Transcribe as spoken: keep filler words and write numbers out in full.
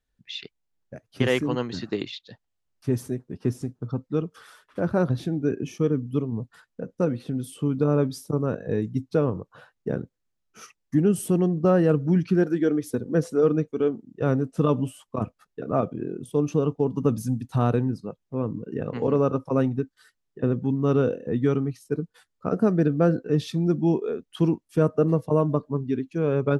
bir şey. Ya Kira kesinlikle. ekonomisi değişti. Kesinlikle, kesinlikle katılıyorum. Ya kanka şimdi şöyle bir durum var. Ya tabii ki şimdi Suudi Arabistan'a e, gideceğim ama yani şu günün sonunda yani bu ülkeleri de görmek isterim. Mesela örnek veriyorum yani Trablusgarp. Yani abi sonuç olarak orada da bizim bir tarihimiz var. Tamam mı? Yani Hı hı. oralara falan gidip yani bunları e, görmek isterim. Kankam benim ben e, şimdi bu e, tur fiyatlarına falan bakmam gerekiyor. E, ben